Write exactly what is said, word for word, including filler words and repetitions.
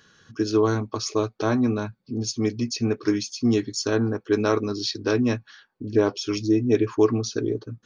Мы призываем посла Танина незамедлительно провести неофициальное пленарное заседание для обсуждения реформы Совета.